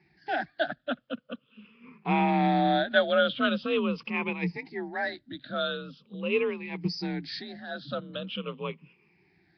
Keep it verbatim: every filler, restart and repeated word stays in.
uh, no, what I was trying to say was, Cabot, I think you're right, because later in the episode, she has some mention of, like,